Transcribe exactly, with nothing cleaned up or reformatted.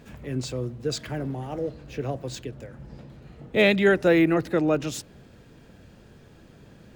And so this kind of model should help us get there. And you're at the North Dakota Legislature